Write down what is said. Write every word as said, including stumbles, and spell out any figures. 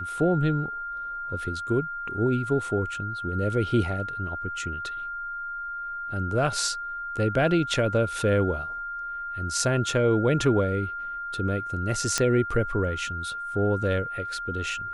inform him of his good or evil fortunes whenever he had an opportunity. And thus they bade each other farewell, and Sancho went away to make the necessary preparations for their expedition.